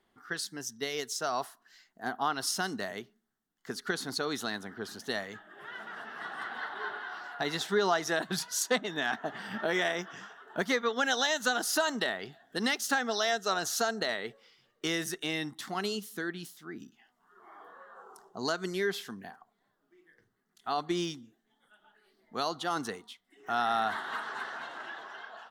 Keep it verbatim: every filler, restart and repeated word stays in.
Christmas Day itself on a Sunday, because Christmas always lands on Christmas Day. I just realized that I was just saying that, okay? Okay, but when it lands on a Sunday, the next time it lands on a Sunday is in twenty thirty-three, eleven years from now. I'll be, well, John's age. Uh,